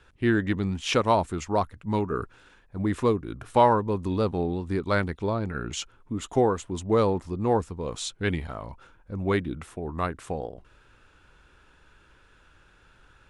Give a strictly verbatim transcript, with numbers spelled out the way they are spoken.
Here Gibbons shut off his rocket motor, and we floated far above the level of the Atlantic liners, whose course was well to the north of us, anyhow, and waited for nightfall.